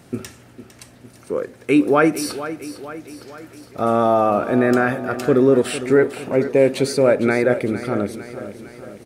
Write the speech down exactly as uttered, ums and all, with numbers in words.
what, eight whites, uh, and then I, I put a little strip right there just so at night I can kind of